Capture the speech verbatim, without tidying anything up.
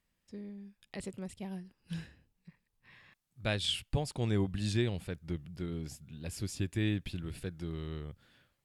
de, à cette mascarade? Bah, je pense qu'on est obligé en fait de, de la société et puis le fait de